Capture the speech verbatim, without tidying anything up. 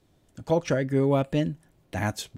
the culture I grew up in, that's